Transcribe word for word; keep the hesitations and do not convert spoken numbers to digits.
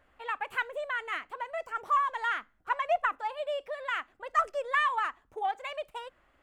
ไอ้หลับไปทำที่มันน่ะทำไมไม่ทำพ่อมันล่ะทำไมไม่ปรับตัวเองให้ดีขึ้นล่ะไม่ต้องกินเหล้าอ่ะผัวจะได้ไม่ทิ้ง